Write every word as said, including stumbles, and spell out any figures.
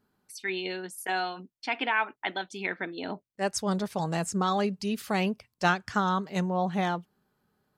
for you. So check it out. I'd love to hear from you. That's wonderful. And that's molly d frank dot com. And we'll have